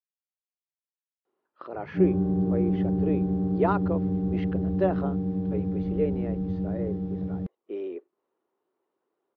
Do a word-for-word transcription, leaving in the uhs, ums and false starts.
Хороши твои шатры, Яков, Мишканатеха, твои поселения, Израиль, Израиль. И